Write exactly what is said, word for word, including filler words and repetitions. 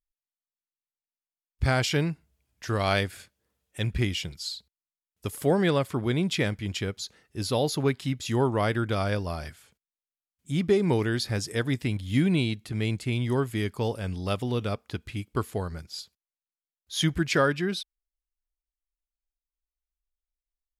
Passion, drive, and patience. The formula for winning championships is also what keeps your ride or die alive. eBay Motors has everything you need to maintain your vehicle and level it up to peak performance. Superchargers,